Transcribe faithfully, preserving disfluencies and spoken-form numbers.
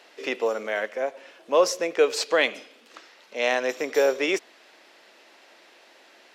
People in America, most think of spring, and they think of the